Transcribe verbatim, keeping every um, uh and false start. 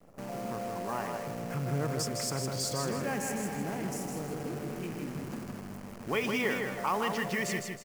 Right. I'm nervous and excited to start. You guys seem nice. Wait here. I'll introduce you to...